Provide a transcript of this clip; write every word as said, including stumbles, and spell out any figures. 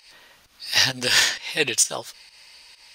and the head itself